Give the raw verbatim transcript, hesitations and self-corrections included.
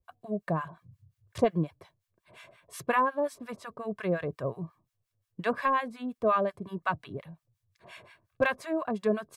U K. Předmět. Zpráva s vysokou prioritou. Dochází toaletní papír. Pracuju až do noci